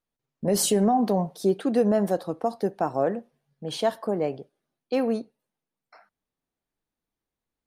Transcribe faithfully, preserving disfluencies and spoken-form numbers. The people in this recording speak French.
Monsieur Mandon, qui est tout de même votre porte-parole, mes chers collègues. Eh oui